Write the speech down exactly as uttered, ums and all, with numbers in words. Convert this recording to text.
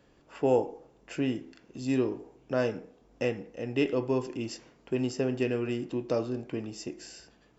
four three Zero nine N and Date of birth IS twenty seven January two thousand twenty six